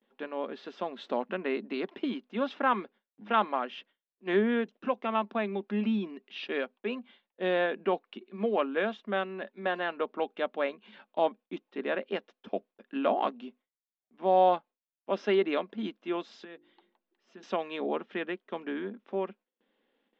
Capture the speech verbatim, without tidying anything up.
och säsongstarten. Det, det är Piteås fram, frammarsch. Nu plockar man poäng mot Linköping. Eh, dock mållöst men, men ändå plocka poäng av ytterligare ett topplag. Vad, vad säger det om Piteås eh, säsong i år, Fredrik? Om du får